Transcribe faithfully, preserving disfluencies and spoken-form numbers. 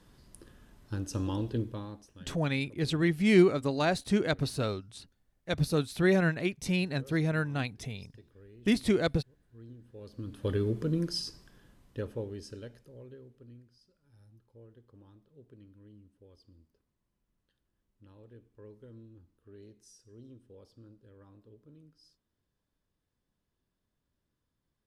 And some mounting parts. Like twenty is a review of the last two episodes, episodes three hundred eighteen and three hundred nineteen. These two episodes reinforcement for the openings. Therefore, we select all the openings and call the command opening reinforcement. Now the program creates reinforcement around openings.